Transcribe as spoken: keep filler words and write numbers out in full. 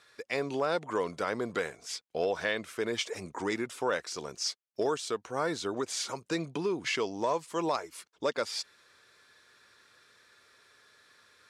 and lab-grown diamond bands, all hand-finished and graded for excellence. Or surprise her with something blue she'll love for life, like a...